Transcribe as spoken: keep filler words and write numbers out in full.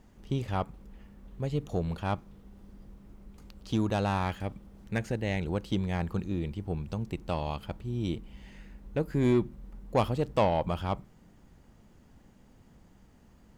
พี่ครับไม่ใช่ผมครับคิวดาราครับนักแสดงหรือว่าทีมงานคนอื่นที่ผมต้องติดต่อครับพี่แล้วคือกว่าเขาจะตอบอะครับ